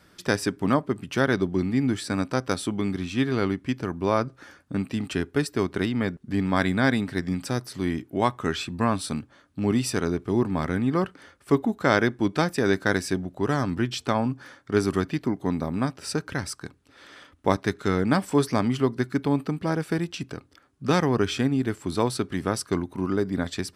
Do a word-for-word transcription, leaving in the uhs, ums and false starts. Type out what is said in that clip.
Ăștia se puneau pe picioare dobândindu-și sănătatea sub îngrijirile lui Peter Blood, în timp ce peste o treime din marinarii încredințați lui Walker și Bronson muriseră de pe urma rănilor, făcu ca reputația de care se bucura în Bridgetown răzvrătitul condamnat să crească. Poate că n-a fost la mijloc decât o întâmplare fericită, dar orășenii refuzau să privească lucrurile din acest